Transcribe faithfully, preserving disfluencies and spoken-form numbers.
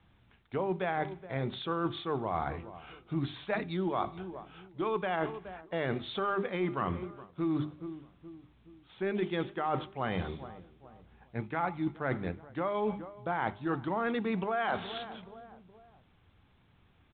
Go back and serve Sarai, who set you up. Go back and serve Abram, who sinned against God's plan and got you pregnant. Go back. You're going to be blessed.